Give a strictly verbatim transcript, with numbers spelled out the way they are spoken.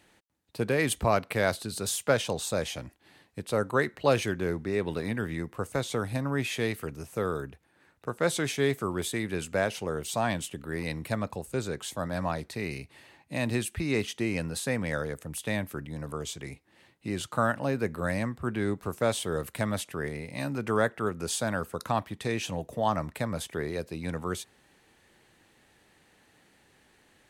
Today's podcast is a special session. It's our great pleasure to be able to interview Professor Henry Schaefer the third. Professor Schaefer received his Bachelor of Science degree in Chemical Physics from M I T and his P H D in the same area from Stanford University. He is currently the Graham Perdue Professor of Chemistry and the Director of the Center for Computational Quantum Chemistry at the University.